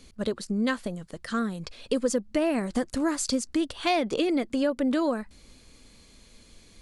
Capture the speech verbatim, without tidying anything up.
But it was nothing of the kind. It was a bear that thrust his big head in at the open door.